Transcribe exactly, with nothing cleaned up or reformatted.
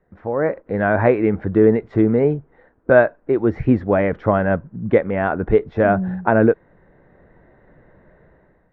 for it. You know, hated him for doing it to me, but it was his way of trying to get me out of the picture. Mm. And I looked